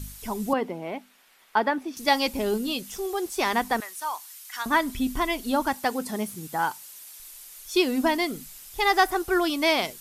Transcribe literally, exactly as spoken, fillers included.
경보에 대해 아담스 시장의 대응이 충분치 않았다면서 강한 비판을 이어갔다고 전했습니다. 시의회는 캐나다 산불로 인해